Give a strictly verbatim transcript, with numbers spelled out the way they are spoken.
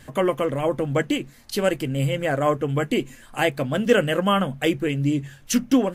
ఒకళ్ళొకళ్ళు రావటం బట్టి చివరికి నెహెమ్యా రావటం బట్టి ఆ యొక్క మందిర నిర్మాణం అయిపోయింది. చుట్టూ